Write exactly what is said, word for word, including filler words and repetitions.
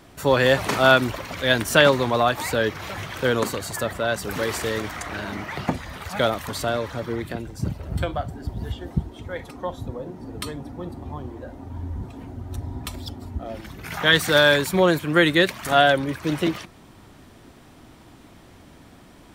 Before here, um, again, sailed all my life, so doing all sorts of stuff there, so racing, um, just going out for a sail every weekend and stuff like that. Come back to this position, straight across the wind, so the wind's, wind's behind you there. Um, okay, so this morning's been really good. Um, we've been teaching